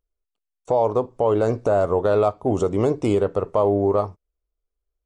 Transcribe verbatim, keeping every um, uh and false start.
Ford poi la interroga e la accusa di mentire per paura.